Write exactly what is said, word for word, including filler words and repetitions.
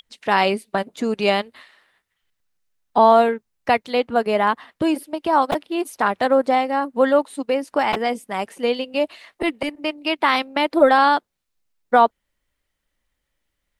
Fries, Manchurian और cutlet वगैरह। तो इसमें क्या होगा कि ये स्टार्टर हो जाएगा, वो लोग सुबह इसको एज अ स्नैक्स ले लेंगे। फिर दिन दिन के टाइम में थोड़ा